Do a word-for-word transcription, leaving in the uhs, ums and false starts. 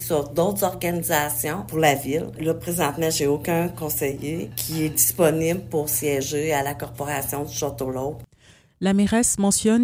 sur d'autres organisations pour la ville. Là, présentement, j'ai aucun conseiller qui est disponible pour siéger à la corporation du Château-L'Aubre. La mairesse mentionne